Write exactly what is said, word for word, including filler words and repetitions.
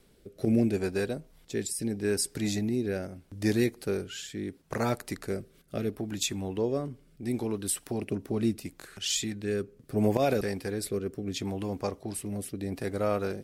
comun de vedere, ceea ce ține de sprijinirea directă și practică a Republicii Moldova, dincolo de suportul politic și de promovarea intereselor Republicii Moldova în parcursul nostru de integrare